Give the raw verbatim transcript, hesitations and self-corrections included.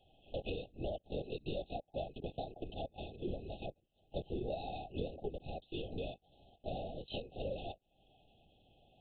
โอเคโหลดเพิ่มนิดเดียวครับก่อนจะไปฟังคุณท็อปอ่านเรื่องนะครับก็คือว่าเรื่องคุณภาพเสียงเนี่ยเอ่อเช่นเขาเลยฮะ